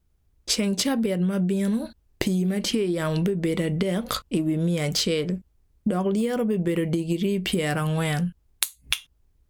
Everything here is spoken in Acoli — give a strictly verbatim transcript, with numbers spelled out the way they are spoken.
Ceng cabit ma bino, pii ma tye i yamo bedo adek i wi mia acel, dok lyero bedo digiri pyera angwen.